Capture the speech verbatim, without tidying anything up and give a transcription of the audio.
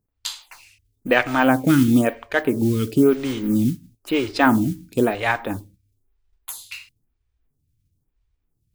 Dek ma lakwang mit ka kiguro ki odi inyim ci icamo ki layata.